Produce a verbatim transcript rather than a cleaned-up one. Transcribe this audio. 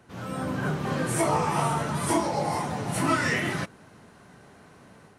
Five, four, three.